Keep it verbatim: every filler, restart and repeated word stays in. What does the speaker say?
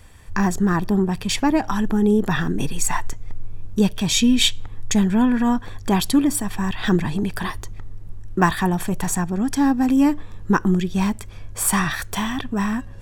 از مردم و کشور آلبانی به هم می‌ریزد. یک کشیش جنرال را در طول سفر همراهی می‌کند. برخلاف تصورات اولیه، مأموریت سخت‌تر و